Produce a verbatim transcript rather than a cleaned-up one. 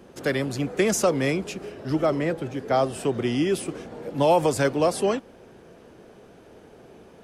Teremos intensamente julgamentos de casos sobre isso, novas regulações.